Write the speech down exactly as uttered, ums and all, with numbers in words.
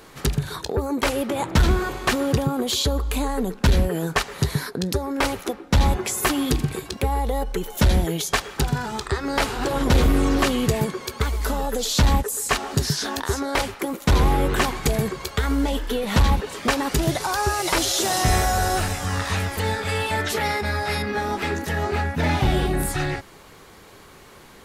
Well, baby, I put on a show kind of girl. Don't like the backseat, gotta be first. I'm like the ringleader, I call the shots. I'm like a firecracker, I make it hot when I put on a show. I feel the adrenaline moving through my veins.